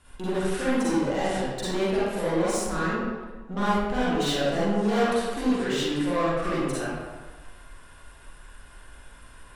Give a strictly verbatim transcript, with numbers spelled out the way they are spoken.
In a frenzied effort to make up for lost time, my publisher then yelled feverishly for a printer.